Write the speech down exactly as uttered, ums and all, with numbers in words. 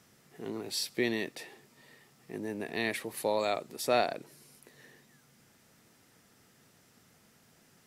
And I'm going to spin it, and then the ash will fall out the side.